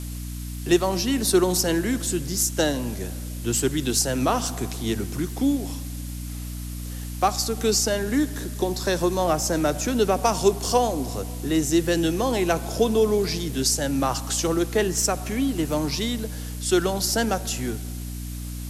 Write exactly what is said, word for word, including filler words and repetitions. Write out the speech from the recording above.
L'évangile selon saint Luc se distingue de celui de saint Marc, qui est le plus court, parce que saint Luc, contrairement à saint Matthieu, ne va pas reprendre les événements et la chronologie de saint Marc, sur lequel s'appuie l'évangile selon saint Matthieu.